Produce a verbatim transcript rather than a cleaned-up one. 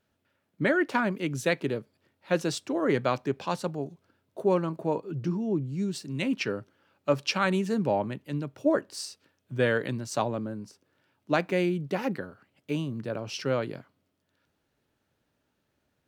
Maritime Executive has a story about the possible quote-unquote dual-use nature of Chinese involvement in the ports there in the Solomons, like a dagger aimed at Australia.